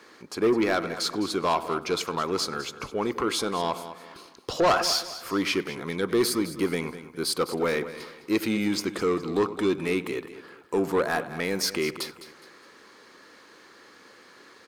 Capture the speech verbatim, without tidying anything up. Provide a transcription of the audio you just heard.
Today we have an exclusive offer just for my listeners, twenty percent off plus free shipping. I mean, they're basically giving this stuff away if you use the code LOOKGOODNAKED over at Manscaped.